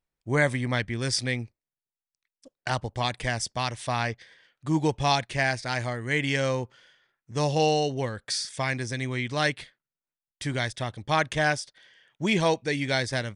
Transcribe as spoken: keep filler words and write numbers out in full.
wherever you might be listening. Apple Podcasts, Spotify, Google Podcasts, iHeartRadio, the whole works. Find us any way you'd like. Two Guys Talking Podcast. We hope that you guys had a